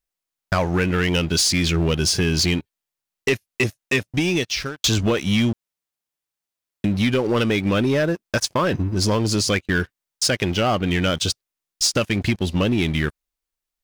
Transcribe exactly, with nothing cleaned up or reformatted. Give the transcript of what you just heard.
how rendering unto Caesar what is his. You know, if if if being a church is what you and you don't want to make money at it, that's fine, as long as it's like your second job and you're not just stuffing people's money into your